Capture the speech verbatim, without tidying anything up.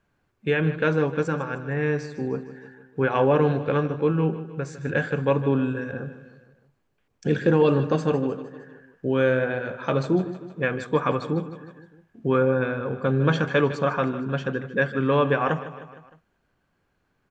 يعمل كذا وكذا مع الناس و... ويعورهم والكلام ده كله، بس في الآخر برضو ال- الخير هو اللي انتصر و... وحبسوه، يعني مسكوه حبسوه و... وكان مشهد حلو بصراحة، المشهد اللي في الآخر اللي هو بيعرف